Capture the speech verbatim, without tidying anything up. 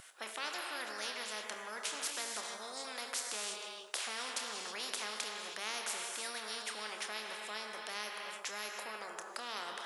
My father heard later that the merchant spent the whole next day counting and recounting the bags and feeling each one and trying to find the bag of dried corn on the cob.